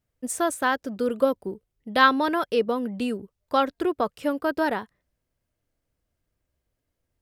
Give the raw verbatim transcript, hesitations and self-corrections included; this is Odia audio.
ବଂଶସାତ୍ ଦୁର୍ଗକୁ ଡାମନ ଏବଂ ଡିଉ କର୍ତ୍ତୃପକ୍ଷଙ୍କ ଦ୍ୱାରା